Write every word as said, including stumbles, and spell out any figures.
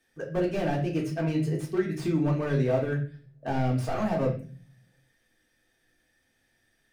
But, but again, I think it's, I mean, it's, it's three to two, one way or the other. Um, so I don't have a,